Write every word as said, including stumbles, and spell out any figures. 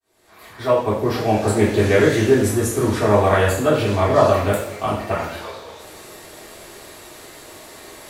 Жалпы көші-қон қызметкерлері жедел іздестіру шаралары аясында жиырма бір адамды анықтады.